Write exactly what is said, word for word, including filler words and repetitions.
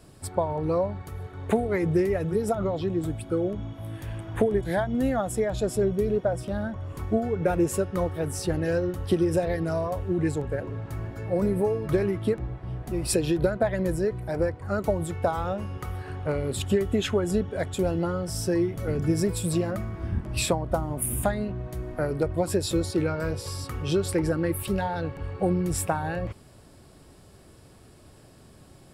sport-là pour aider à désengorger les hôpitaux, pour les ramener en C H S L D, les patients, ou dans des sites non traditionnels, qui est les arénas ou les hôtels. Au niveau de l'équipe, il s'agit d'un paramédic avec un conducteur. Euh, ce qui a été choisi actuellement, c'est euh, des étudiants qui sont en fin euh, de processus. Il leur reste juste l'examen final au ministère.